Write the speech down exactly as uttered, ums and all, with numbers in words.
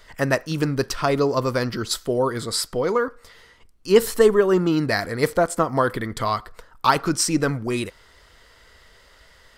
and that even the title of Avengers four is a spoiler. If they really mean that, and if that's not marketing talk, I could see them waiting.